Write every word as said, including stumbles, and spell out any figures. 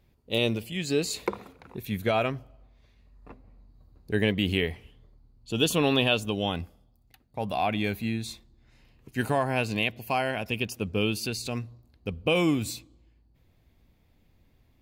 And the fuses, if you've got them, they're going to be here. So this one only has the one, called the audio fuse. If your car has an amplifier, I think it's the Bose system. The Bose